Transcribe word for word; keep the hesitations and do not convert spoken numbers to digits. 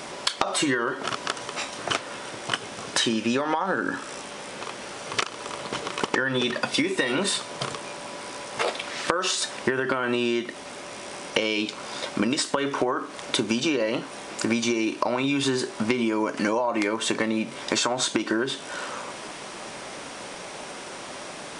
up to your T V or monitor. You're going to need a few things. First, you're going to need a mini display port to V G A. The V G A only uses video, no audio, so you're going to need external speakers.